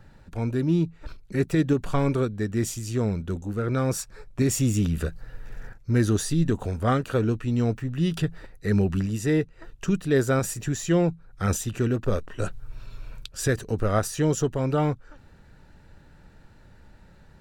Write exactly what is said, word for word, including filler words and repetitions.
pandémie était de prendre des décisions de gouvernance décisives, mais aussi de convaincre l'opinion publique et mobiliser toutes les institutions ainsi que le peuple. Cette opération, cependant,